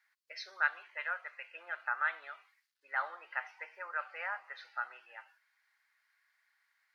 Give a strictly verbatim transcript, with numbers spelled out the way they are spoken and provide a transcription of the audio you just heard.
Es un mamífero de pequeño tamaño y la única especie europea de su familia.